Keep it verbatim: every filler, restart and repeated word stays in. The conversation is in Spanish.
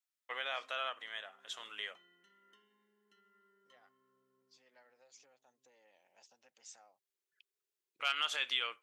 Volver a adaptar a la primera, es un lío. Ya, sí, la verdad es que bastante, bastante pesado. Pero no sé, tío,